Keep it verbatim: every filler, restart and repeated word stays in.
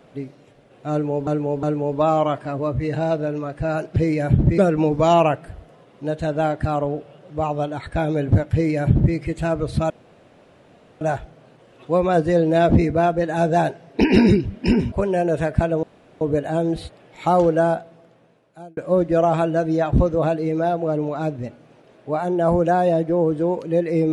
المباركة. وفي هذا المكان هي في المبارك نتذاكر بعض الأحكام الفقهية في كتاب الصلاة، وما زلنا في باب الآذان. كنا نتكلم بالأمس حول الأجرة الذي يأخذها الإمام والمؤذن، وأنه لا يجوز للإمام